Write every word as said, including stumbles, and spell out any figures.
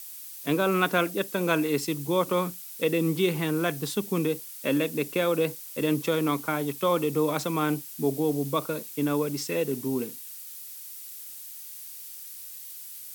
e ngal natal ƴettangal e sit goto eɗen jiya hen ladde sukkunde e leɗɗe kewɗe eɗen coyno kaaje towɗe dow asaman mo goobu baka ina waɗi seeɗa duule